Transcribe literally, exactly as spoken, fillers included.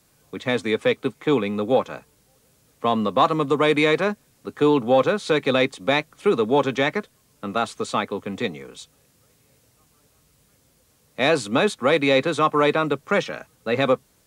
which has the effect of cooling the water. From the bottom of the radiator, the cooled water circulates back through the water jacket, and thus the cycle continues. As most radiators operate under pressure, they have a